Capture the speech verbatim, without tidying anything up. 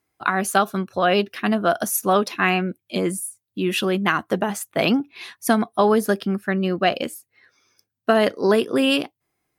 are self-employed, kind of a, a slow time is usually not the best thing. So I'm always looking for new ways. But lately,